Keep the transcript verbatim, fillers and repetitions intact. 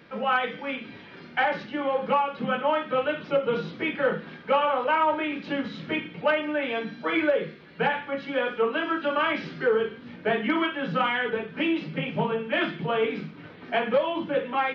Wife, we ask you, oh God, to anoint the lips of the speaker. God, allow me to speak plainly and freely that which you have delivered to my spirit, that you would desire that these people in this place and those that might